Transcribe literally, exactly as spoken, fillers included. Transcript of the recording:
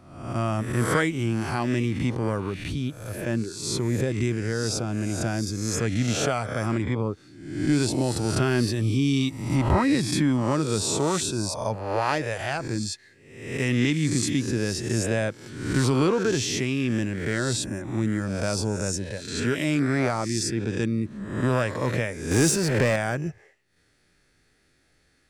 Um, and frightening how many people are repeat offenders. So we've had David Harris on many times, and it's like you'd be shocked by how many people do this multiple times. And he, he pointed to one of the sources of why that happens, and maybe you can speak to this, is that there's a little bit of shame and embarrassment when you're embezzled as a dentist. You're angry, obviously, but then you're like, okay, this is bad.